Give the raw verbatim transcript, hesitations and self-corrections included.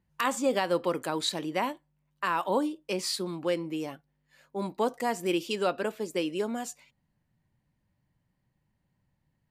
Has llegado por causalidad a Hoy es un buen día, un podcast dirigido a profes de idiomas